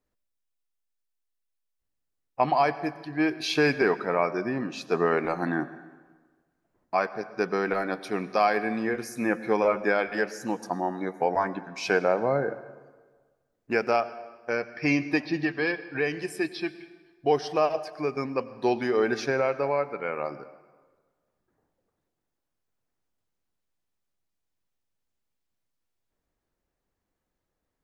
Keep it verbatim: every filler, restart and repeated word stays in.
Ama iPad gibi şey de yok herhalde değil mi işte böyle hani iPad'de böyle hani atıyorum dairenin yarısını yapıyorlar diğer yarısını o tamamlıyor falan gibi bir şeyler var ya. Ya da e, Paint'teki gibi rengi seçip boşluğa tıkladığında doluyor öyle şeyler de vardır herhalde.